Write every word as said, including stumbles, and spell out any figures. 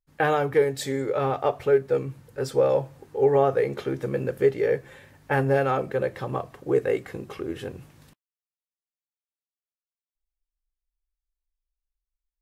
and I'm going to uh, upload them as well, or rather include them in the video, and then I'm going to come up with a conclusion.